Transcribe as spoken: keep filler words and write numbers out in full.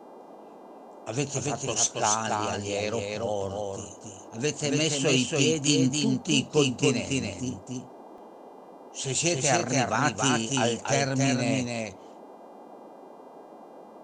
Avete, avete fatto scali agli aeroporti, avete, avete messo, messo i piedi in tutti i continenti. continenti. Se siete, Se siete arrivati, arrivati al termine, al termine